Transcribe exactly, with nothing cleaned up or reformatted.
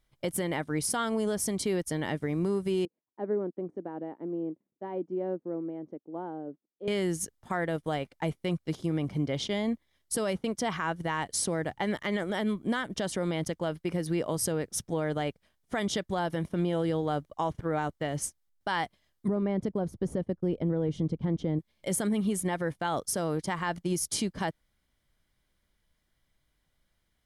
It's in every song we listen to. It's in every movie. Everyone thinks about it. I mean, the idea of romantic love is part of, like, I think the human condition. So I think to have that sort of, and, and, and not just romantic love, because we also explore like friendship love and familial love all throughout this, but romantic love specifically in relation to Kenshin is something he's never felt. So to have these two cuts